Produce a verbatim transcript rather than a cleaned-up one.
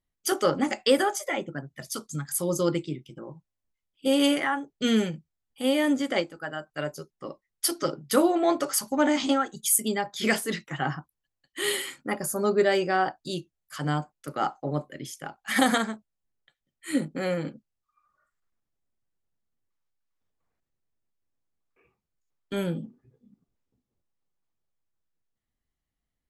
ちょっとなんか江戸時代とかだったらちょっとなんか想像できるけど、平安、うん。平安時代とかだったらちょっと、ちょっと縄文とかそこら辺は行き過ぎな気がするから、なんかそのぐらいがいいかなとか思ったりした。うん、うん、